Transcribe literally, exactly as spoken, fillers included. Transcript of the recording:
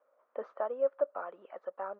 The study of the body as a boundary